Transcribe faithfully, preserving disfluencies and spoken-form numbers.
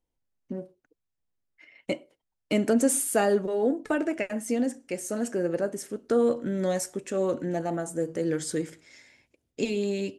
Mm. E- Entonces, salvo un par de canciones que son las que de verdad disfruto, no escucho nada más de Taylor Swift. Y